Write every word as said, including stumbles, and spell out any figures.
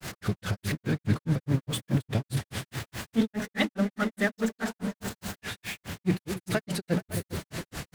Total Feedback. Willkommen bei den Ausbildungs- Vielen Dank für die Einladung. Fand sehr groß Spaß. Jetzt zeige ich zur Zeit.